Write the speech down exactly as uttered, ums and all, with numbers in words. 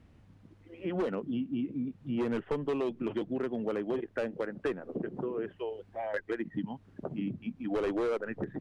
Y bueno, y, y, y en el fondo lo, lo que ocurre con Gualeguay está en cuarentena, ¿no es cierto? Eso está clarísimo, y, y, y Gualeguay va a tener que